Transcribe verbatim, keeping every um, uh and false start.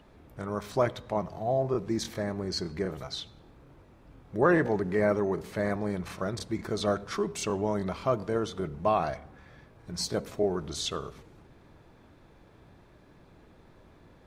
and reflect upon all that these families have given us. We're able to gather with family and friends because our troops are willing to hug theirs goodbye and step forward to serve.